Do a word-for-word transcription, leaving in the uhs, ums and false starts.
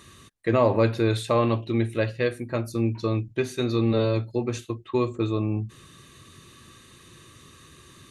Genau, wollte schauen, ob du mir vielleicht helfen kannst und so ein bisschen so eine grobe Struktur für so ein